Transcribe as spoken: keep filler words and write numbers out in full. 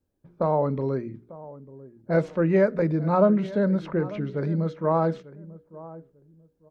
saw and believed. As for yet they did not understand the Scriptures, that he must rise